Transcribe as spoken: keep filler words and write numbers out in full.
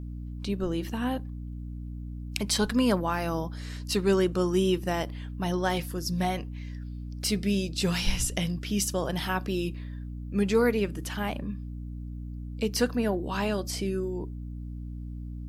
Do you believe that? It took me a while to really believe that my life was meant to be joyous and peaceful and happy majority of the time. It took me a while to